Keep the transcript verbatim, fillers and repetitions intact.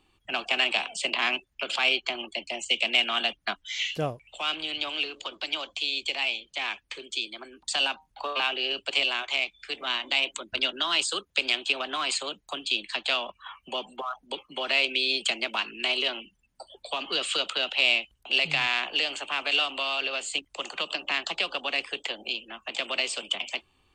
นอกจากนั้นก็เส้นทางรถไฟจังจังสิกันแน่นอนแล้วเนาะเจ้าความยืนยงหรือผลประโยชน์ที่จะได้จากทุนจีนเนี่ยมันสำหรับคนลาวหรือประเทศลาวแท้คิดว่าได้ผลประโยชน์น้อยสุดเป็นหยังจริงว่าน้อยสุดคนจีนเขาเจ้าบ่บ่บ่ได้มีจรรยาบรรณในเรื่องความเอื้อเฟื้อเผื่อแผ่และก็เรื่องสภาพแวดล้อมบ่หรือว่าสิ่งผลกระทบต่างๆเขาเจ้าก็บ่ได้คิดถึงอีกเนาะเขาเจ้าบ่ได้สนใจ